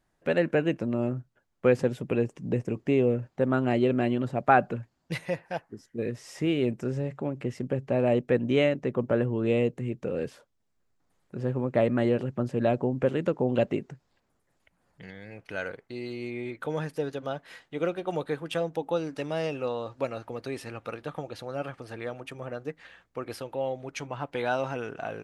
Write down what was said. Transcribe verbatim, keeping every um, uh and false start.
Pero el perrito no puede ser súper dest- destructivo. Este man ayer me dañó unos zapatos. Este, sí, entonces es como que siempre estar ahí pendiente, comprarle juguetes y todo eso. Entonces como que hay mayor responsabilidad con un perrito o con un gatito. Mm, claro. ¿Y cómo es este tema? Yo creo que como que he escuchado un poco el tema de los, bueno, como tú dices, los perritos como que son una responsabilidad mucho más grande porque son como mucho más apegados al, al,